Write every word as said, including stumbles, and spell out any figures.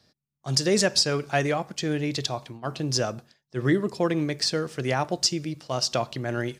On today's episode, I had the opportunity to talk to Martin Zub, the re-recording mixer for the Apple T V Plus documentary